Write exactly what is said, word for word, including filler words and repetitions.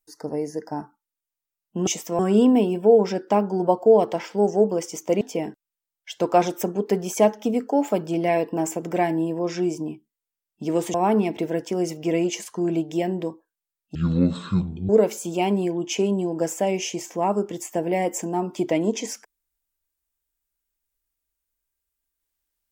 русского языка. Но имя его уже так глубоко отошло в область истории, что кажется, будто десятки веков отделяют нас от грани его жизни. Его существование превратилось в героическую легенду. Его фигура в сиянии лучей неугасающей славы представляется нам титанической.